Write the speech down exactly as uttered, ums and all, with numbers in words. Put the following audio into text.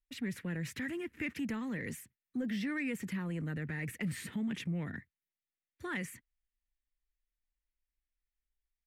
cashmere sweater starting at fifty dollars, luxurious Italian leather bags, and so much more. Plus,